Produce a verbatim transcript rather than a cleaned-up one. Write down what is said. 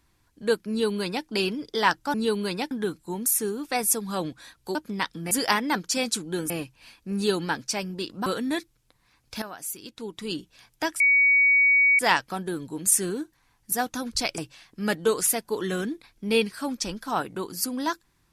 Được nhiều người nhắc đến là có nhiều người nhắc được gốm sứ ven sông Hồng cũng cấp nặng nề. Dự án nằm trên trục đường rẻ, nhiều mảng tranh bị vỡ nứt. Theo họa sĩ Thu Thủy, tác giả con đường gốm sứ, giao thông chạy mật độ xe cộ lớn nên không tránh khỏi độ rung lắc.